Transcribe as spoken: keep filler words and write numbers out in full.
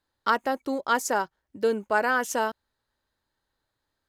आतां तूं आसा, दनपारां आसा